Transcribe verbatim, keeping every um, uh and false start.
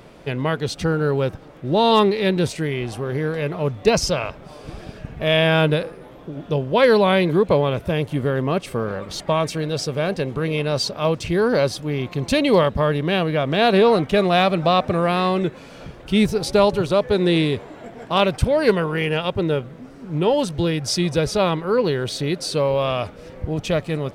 And Marcus Turner with Long Industries. We're here in Odessa. And the Wireline Group, I want to thank you very much for sponsoring this event and bringing us out here as we continue our party. Man, we got Matt Hill and Ken Lavin bopping around. Keith Stelter's up in the auditorium arena, up in the nosebleed seats. I saw him earlier seats, so uh, we'll check in with